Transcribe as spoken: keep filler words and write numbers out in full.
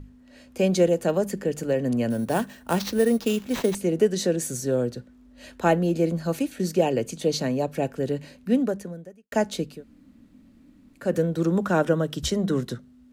Tencere tava tıkırtılarının yanında aşçıların keyifli sesleri de dışarı sızıyordu. Palmiyelerin hafif rüzgarla titreşen yaprakları gün batımında dikkat çekiyor. Kadın durumu kavramak için durdu.